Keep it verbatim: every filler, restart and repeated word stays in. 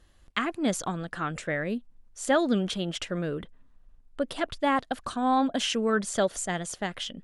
Agnes, on the contrary, seldom changed her mood, but kept that of calm, assured self-satisfaction.